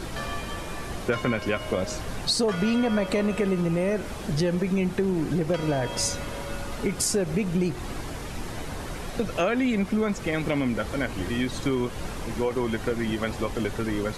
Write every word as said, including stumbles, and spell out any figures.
Definitely, of course. So being a mechanical engineer, jumping into liberal arts, it's a big leap. The early influence came from him, definitely. He used to go to literary events, local literary events,